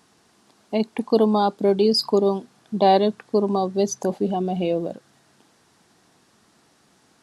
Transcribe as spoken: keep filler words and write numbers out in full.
އެކްޓުކުރުމާއި ޕްރޮޑިއުސްކުރުން ޑައިރެކްޓްކުރުމަށްވެސް ތޮފިހަމަ ހެޔޮވަރު